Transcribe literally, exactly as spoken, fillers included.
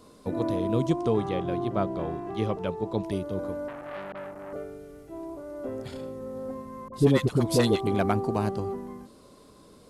Cậu có thể nói giúp tôi vài lời với ba cậu về hợp đồng của công ty tôi không? Sau này tôi không xen vào chuyện làm ăn của ba tôi.